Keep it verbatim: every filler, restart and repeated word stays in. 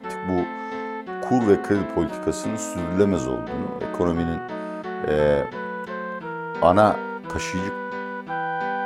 Bu kur ve kredi politikasının sürdürülemez olduğunu, ekonominin e, ana taşıyıcı